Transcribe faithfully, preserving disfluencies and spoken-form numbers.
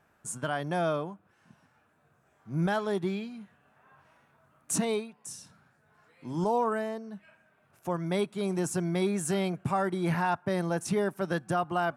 that I know. Melody, Tate, Lauren, for making this amazing party happen. Let's hear it for the Dublab